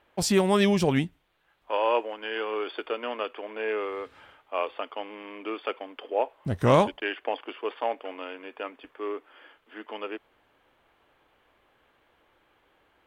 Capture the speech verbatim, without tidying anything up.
On en est où aujourd'hui? Ah, bon, on est, euh, cette année, on a tourné euh, à cinquante-deux, cinquante-trois. D'accord. C'était, je pense que soixante, on, a, on était un petit peu, vu qu'on avait